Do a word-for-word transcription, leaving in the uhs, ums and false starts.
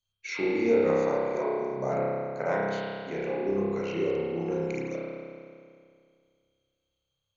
Solia agafar-hi algun barb, crancs i en alguna ocasió alguna anguila.